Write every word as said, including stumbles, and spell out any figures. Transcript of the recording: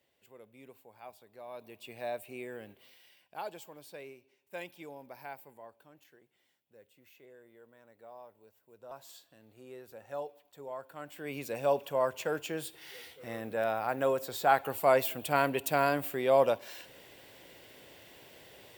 What a beautiful house of God that you have here. And I just want to say thank you on behalf of our country that you share your man of God with, with us. And he is a help to our country. He's a help to our churches. Yes, and uh, I know it's a sacrifice from time to time for y'all to